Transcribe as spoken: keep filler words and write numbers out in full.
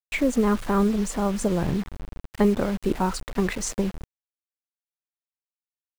The now found themselves alone, and Dorothy asked anxiously,